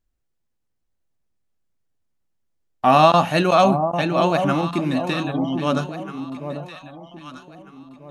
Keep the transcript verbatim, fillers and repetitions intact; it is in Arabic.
اه حلو قوي، حلو قوي، احنا ممكن ننتقل للموضوع ده.